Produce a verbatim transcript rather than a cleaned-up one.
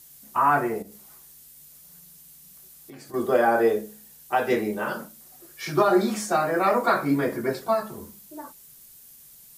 are x plus doi are Adelina și doar X are Raluca, că îi mai trebuie patru. Da.